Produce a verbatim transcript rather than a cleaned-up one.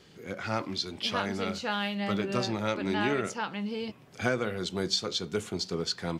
It happens in China, it happens in China but it doesn't happen but in now Europe. It's happening here. Heather has made such a difference to this campaign.